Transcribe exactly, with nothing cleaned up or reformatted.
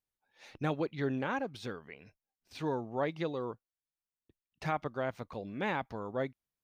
Now, what you're not observing through a regular topographical map or a regular